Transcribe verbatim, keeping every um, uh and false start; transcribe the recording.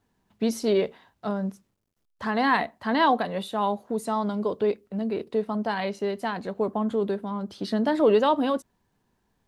比起嗯谈恋爱，谈恋爱我感觉是要互相能够对能给对方带来一些价值或者帮助对方提升，但是我觉得交朋友